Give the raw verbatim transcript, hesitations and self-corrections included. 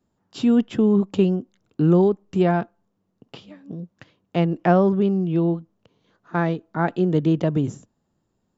Chew Choo Keng, Low Thia Khiang, and Alvin Yeo Hai are in the database